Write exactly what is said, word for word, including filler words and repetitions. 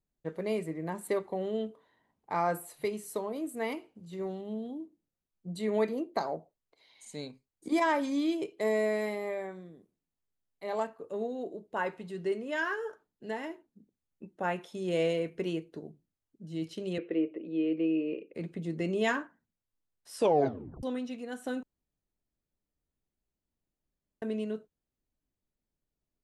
japonês, ele nasceu com as feições, né, de um de um oriental. Sim. E aí, é, ela, o, o pai pediu D N A, né? O pai que é preto, de etnia preta, e ele, ele pediu D N A. Só uma indignação, o menino